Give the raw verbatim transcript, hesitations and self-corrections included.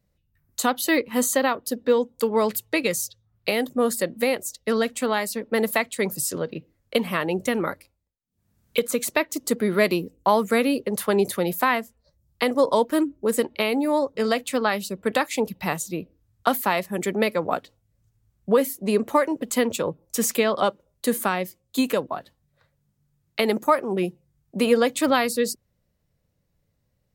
Topsoe has set out to build the world's biggest and most advanced electrolyzer manufacturing facility in Herning, Denmark. It's expected to be ready already in twenty twenty-five and will open with an annual electrolyzer production capacity of five hundred megawatt, with the important potential to scale up to five gigawatt. And importantly, the electrolyzers